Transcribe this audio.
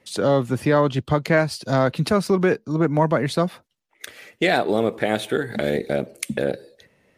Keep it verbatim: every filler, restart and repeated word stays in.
of the Theology Podcast. Uh, can you tell us a little bit, a little bit more about yourself? Yeah, well, I'm a pastor. I uh, uh,